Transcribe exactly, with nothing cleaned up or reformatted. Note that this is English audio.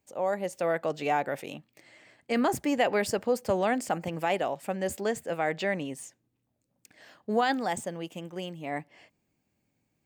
or historical geography. It must be that we're supposed to learn something vital from this list of our journeys. One lesson we can glean here